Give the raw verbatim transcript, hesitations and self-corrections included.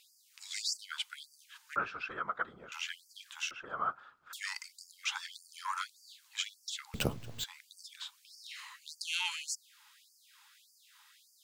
Eso se llama cariño, eso sí. Eso se llama... Mucho. Sí.